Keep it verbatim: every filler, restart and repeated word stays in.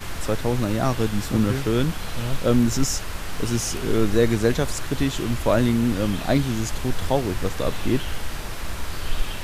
zweitausender Jahre, die ist wunderschön. Okay. Ja. Ähm, es ist, es ist äh, sehr gesellschaftskritisch und vor allen Dingen, ähm, eigentlich ist es todtraurig, was da abgeht.